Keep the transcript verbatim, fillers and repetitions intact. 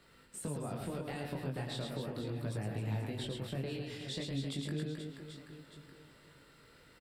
Szóval elfogadással forduljunk az á dé há dé-sok felé, segítsük ők,